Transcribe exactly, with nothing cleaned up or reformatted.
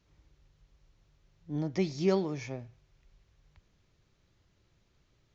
надоел уже